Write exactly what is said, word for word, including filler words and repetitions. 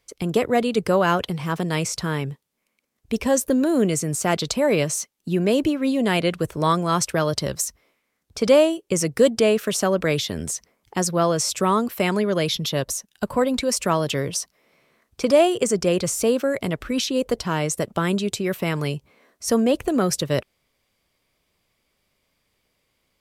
and get ready to go out and have a nice time. Because the moon is in Sagittarius, you may be reunited with long-lost relatives. Today is a good day for celebrations, as well as strong family relationships, according to astrologers. Today is a day to savor and appreciate the ties that bind you to your family, so make the most of it.